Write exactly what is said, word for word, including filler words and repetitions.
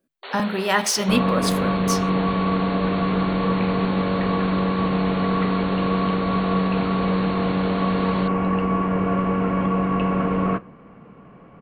Angry Axe Nipples fruit.